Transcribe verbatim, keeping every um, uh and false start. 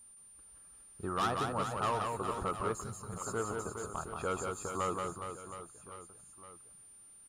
The riding was held for the Progressive Conservatives by Joseph Slogan.